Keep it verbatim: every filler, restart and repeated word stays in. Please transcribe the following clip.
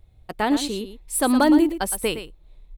जातांशी संबंधित असते.